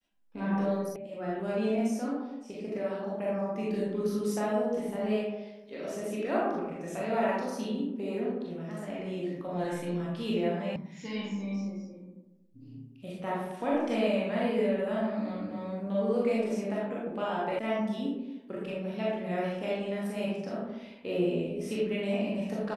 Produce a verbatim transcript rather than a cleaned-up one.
Claro. Entonces, evalúa bien eso. Si es que te vas a comprar un autito incluso usado, te sale, yo no sé si peor, porque te sale barato, sí, pero le vas a salir, como decimos aquí, le van a Sí, sí, sí, sí. está fuerte, Mari, de verdad, no, no, no, no dudo que te sientas preocupada, pero tranqui, porque no es la primera vez que alguien hace esto. Eh, siempre en, en estos casos